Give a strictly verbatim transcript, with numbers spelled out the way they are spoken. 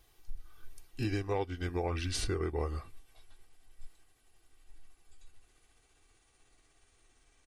Il est mort d'une hémorragie cérébrale.